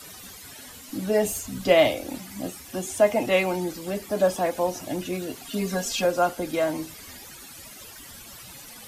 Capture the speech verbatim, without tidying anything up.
this day, this, the second day when he's with the disciples and Jesus, Jesus shows up again,